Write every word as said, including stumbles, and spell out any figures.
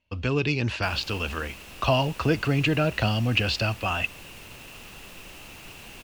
Ability and fast delivery. Call, click Grainger dot com or just stop by.